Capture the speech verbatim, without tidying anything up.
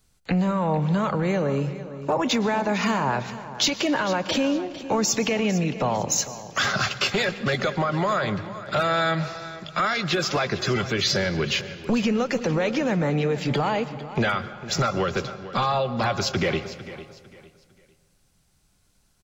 No, not really. What would you rather have? Chicken a la king or spaghetti and meatballs? I can't make up my mind. Um, I just like a tuna fish sandwich. We can look at the regular menu if you'd like. Nah, it's not worth it. I'll have the spaghetti.